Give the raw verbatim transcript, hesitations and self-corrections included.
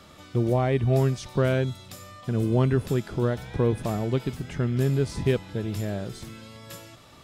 the wide horn spread, and a wonderfully correct profile. Look at the tremendous hip that he has.